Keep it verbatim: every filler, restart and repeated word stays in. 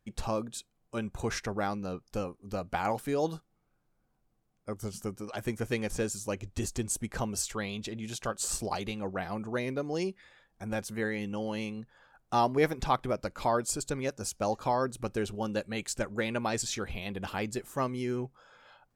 tugged and pushed around the, the, the battlefield. I think the thing it says is like distance becomes strange, and you just start sliding around randomly, and that's very annoying. Um, we haven't talked about the card system yet, the spell cards, but there's one that makes that randomizes your hand and hides it from you.